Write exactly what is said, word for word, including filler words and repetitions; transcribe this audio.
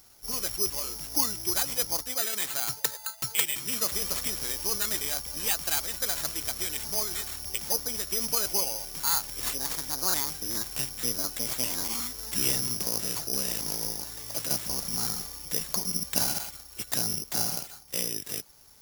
Club de Fútbol Cultural y Deportiva Leonesa. En el mil doscientos quince de tu onda media y a través de las aplicaciones móviles de Cope y de Tiempo de Juego. Ah, y si vas a Zamora, no te pido que sea ahora. Tiempo de Juego. Otra forma de contar y cantar el deporte.